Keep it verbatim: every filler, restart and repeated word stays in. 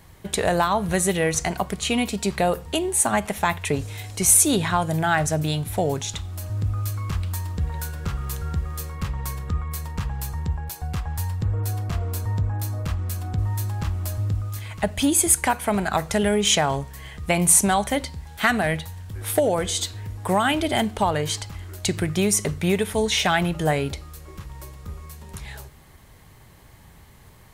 to allow visitors an opportunity to go inside the factory to see how the knives are being forged. A piece is cut from an artillery shell, then smelted, hammered, forged, grinded and polished to produce a beautiful shiny blade.